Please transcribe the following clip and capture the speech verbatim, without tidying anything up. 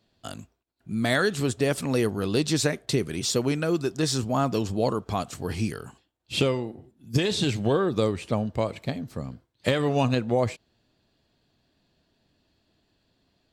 Marriage was definitely a religious activity, so we know that this is why those water pots were here. So this is where those stone pots came from. Everyone had washed